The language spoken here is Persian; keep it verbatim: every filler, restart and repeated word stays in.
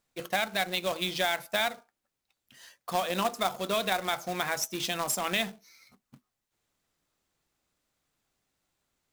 دقیق‌تر، در نگاهی ژرف‌تر، کائنات و خدا در مفهوم هستی شناسانه